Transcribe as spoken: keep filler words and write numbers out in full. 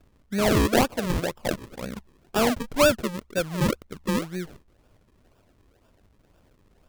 No, that can work out for you. I am prepared to admit that there is